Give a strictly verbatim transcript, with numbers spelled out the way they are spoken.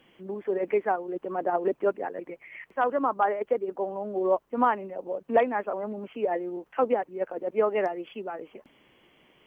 ဘူးဆိုတဲ့ကိစ္စကိုလည်းကျွန်မဒါကိုလည်းပြောပြလိုက်တယ်။စောက်ထဲမှာပါတဲ့အချက်တွေအကုန်လုံးကိုတော့ကျွန်မအနေနဲ့ပေါ့လိုက်နာဆောင်ရွက်မှုမရှိတာတွေကိုထောက်ပြပြီးတဲ့အခါကျပြောခဲ့တာတွေရှိပါတယ်ရှင်။